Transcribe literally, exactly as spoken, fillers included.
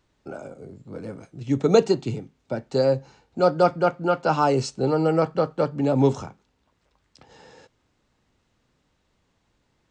no, whatever. You permitted to him, but uh, not not not not the highest. No, no, not not not bina muvcha.